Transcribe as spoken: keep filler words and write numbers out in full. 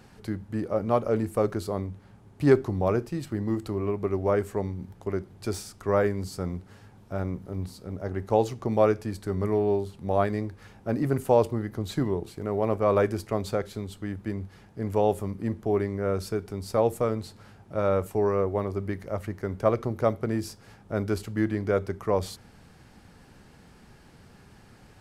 to be uh, not only focus on pure commodities. We moved to a little bit away from, call it just grains and, and, and, and agricultural commodities to minerals, mining, and even fast-moving consumables. You know, one of our latest transactions, we've been involved in importing uh, certain cell phones uh, for uh, one of the big African telecom companies and distributing that across